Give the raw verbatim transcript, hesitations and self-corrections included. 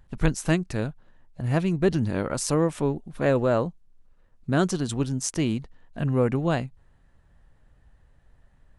The prince thanked her, and having bidden her a sorrowful farewell, mounted his wooden steed and rode away.